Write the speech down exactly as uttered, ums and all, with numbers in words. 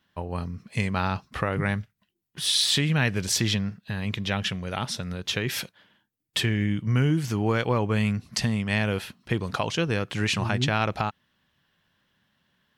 um, E M R program. She made the decision uh, in conjunction with us and the chief to move the wellbeing team out of people and culture, the traditional mm-hmm. H R department,